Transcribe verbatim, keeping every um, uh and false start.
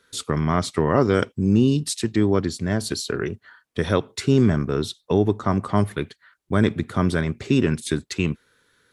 Scrum Master or other needs to do what is necessary to help team members overcome conflict when it becomes an impedance to the team.